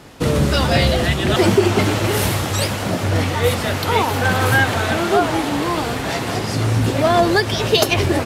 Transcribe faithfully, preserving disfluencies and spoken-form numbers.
Whoa, look at him.